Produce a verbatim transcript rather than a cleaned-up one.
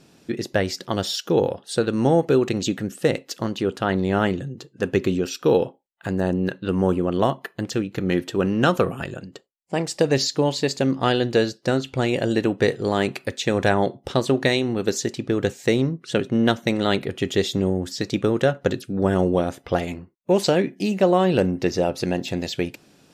is based on a score. So the more buildings you can fit onto your tiny island, the bigger your score, and then the more you unlock until you can move to another island. Thanks to this score system, Islanders does play a little bit like a chilled out puzzle game with a city builder theme, so it's nothing like a traditional city builder, but it's well worth playing. Also, Eagle Island deserves a mention this week.